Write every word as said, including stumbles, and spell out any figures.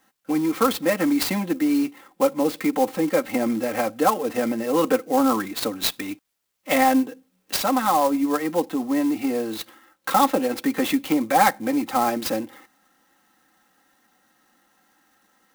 When you first met him, he seemed to be what most people think of him that have dealt with him, and a little bit ornery, so to speak. And somehow you were able to win his confidence because you came back many times and